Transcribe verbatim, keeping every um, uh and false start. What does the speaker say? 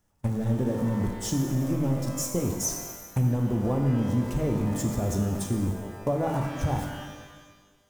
and landed at number two in the United States and number one in the U K in two thousand two. Follow our track.